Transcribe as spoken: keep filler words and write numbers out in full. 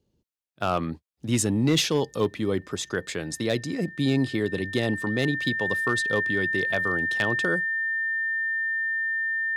um, these initial opioid prescriptions. The idea being here that, again, for many people, the first opioid they ever encounter